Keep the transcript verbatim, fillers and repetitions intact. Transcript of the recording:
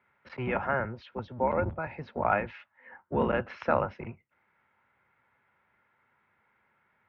C. Johannes was born by his wife Willette Selassie.